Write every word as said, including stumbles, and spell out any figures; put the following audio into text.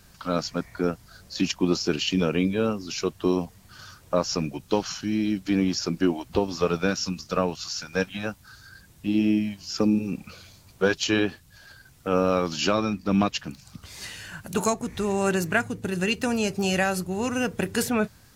в крайна сметка всичко да се реши на ринга, защото аз съм готов и винаги съм бил готов, зареден съм здраво с енергия и съм вече а, жаден да мачкам. Доколкото разбрах от предварителният ни разговор, прекъсваме